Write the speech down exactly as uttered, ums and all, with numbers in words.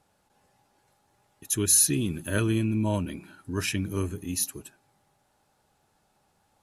It was seen early in the morning rushing over eastward.